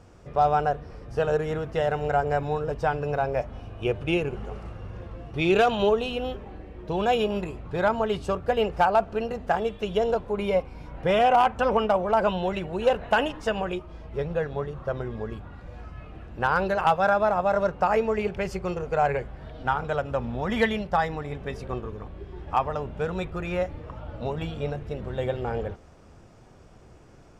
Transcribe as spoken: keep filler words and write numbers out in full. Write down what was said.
பாவானார் சிலர் இருபத்தி ஆயிரம்ங்கிறாங்க, மூணு லட்சம் ஆண்டுங்கிறாங்க. எப்படியே இருக்கட்டும், பிற மொழியின் துணையின்றி பிறமொழி சொற்களின் கலப்பின்றி தனித்து இயங்கக்கூடிய பேராற்றல் கொண்ட உலகம் மொழி, உயர் தனிச்ச மொழி எங்கள் மொழி தமிழ் மொழி. நாங்கள் அவரவர் அவரவர் தாய்மொழியில் பேசிக்கொண்டிருக்கிறார்கள், நாங்கள் அந்த மொழிகளின் தாய்மொழியில் பேசிக்கொண்டிருக்கிறோம். அவ்வளவு பெருமைக்குரிய மொழி இனத்தின் பிள்ளைகள் நாங்கள்.